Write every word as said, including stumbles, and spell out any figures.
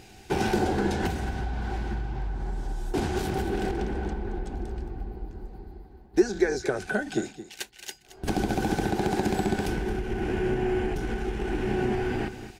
This guy's got cranky.